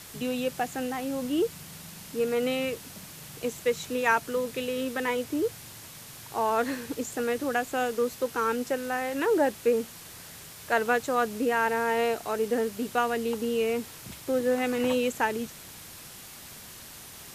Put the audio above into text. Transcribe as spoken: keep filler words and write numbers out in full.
Video ये पसंद आई होगी। ये मैंने स्पेशली आप लोगों के लिए ही बनाई थी और इस समय थोड़ा सा दोस्तों काम चल रहा है ना घर पे, करवा चौथ भी आ रहा है और इधर दीपावली भी है, तो जो है मैंने ये सारी